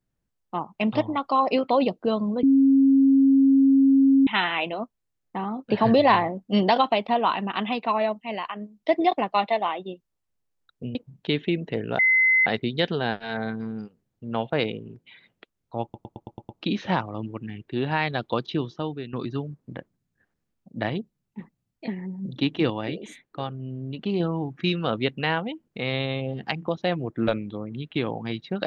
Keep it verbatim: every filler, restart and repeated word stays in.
Ờ, em thích Ồ. nó có yếu tố giật gân với hài nữa. Đó thì không biết là ừ, đó có phải thể loại mà anh hay coi không, hay là anh thích nhất là coi thể loại gì? Cái phim thể loại loại thứ nhất là nó phải có, có, có, có kỹ xảo là một này, thứ hai là có chiều sâu về nội dung. Đ- đấy, À, cái kiểu ấy. chị- Còn những cái kiểu phim ở Việt Nam ấy, ê, anh có xem một lần rồi, như kiểu ngày trước